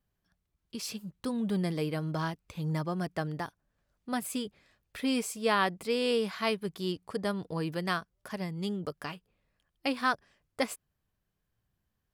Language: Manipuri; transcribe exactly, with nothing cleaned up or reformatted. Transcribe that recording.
ꯏꯁꯤꯡ ꯇꯨꯡꯗꯨꯅ ꯂꯩꯔꯝꯕ ꯊꯦꯡꯅꯕ ꯃꯇꯝꯗ ꯃꯁꯤ ꯐ꯭ꯔꯤꯖ ꯌꯥꯗ꯭ꯔꯦ ꯍꯥꯏꯕꯒꯤ ꯈꯨꯗꯝ ꯑꯣꯏꯕꯅ ꯈꯔ ꯅꯤꯡꯕ ꯀꯥꯏ꯫ ꯑꯩꯍꯥꯛ ꯇꯁꯦꯡꯅ